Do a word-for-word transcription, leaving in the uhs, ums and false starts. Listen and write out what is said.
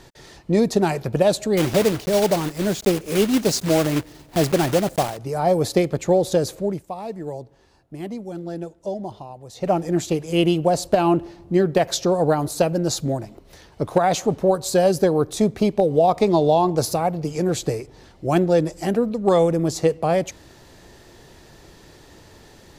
New tonight, the pedestrian hit and killed on Interstate eighty this morning has been identified. The Iowa State Patrol says forty-five-year-old Mandy Winland of Omaha was hit on Interstate eighty westbound near Dexter around seven this morning. A crash report says there were two people walking along the side of the interstate. Winland entered the road and was hit by a truck.